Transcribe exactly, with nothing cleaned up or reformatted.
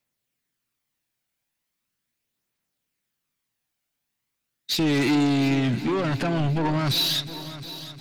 Sí, y, y bueno, estamos un poco más